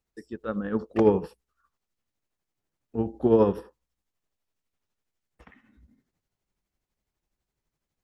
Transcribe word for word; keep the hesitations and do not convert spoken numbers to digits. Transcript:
Aqui também, o Corvo. O Corvo.